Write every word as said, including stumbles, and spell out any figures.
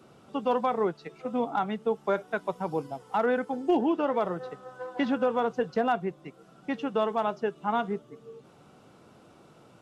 তো দরবার রয়েছে, শুধু আমি তো কয়েকটা কথা বললাম, আরো এরকম বহু দরবার রয়েছে। কিছু দরবার আছে জেলা ভিত্তিক, কিছু দরবার আছে থানা ভিত্তিক।